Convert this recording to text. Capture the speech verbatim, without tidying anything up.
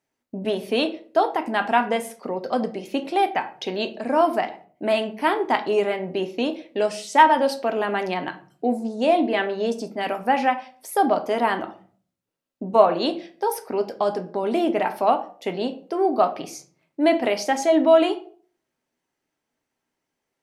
Bici to tak naprawdę skrót od bicicleta, czyli rower. Me encanta ir en bici los sábados por la mañana. Uwielbiam jeździć na rowerze w soboty rano. Boli to skrót od bolígrafo, czyli długopis. ¿Me prestas el boli?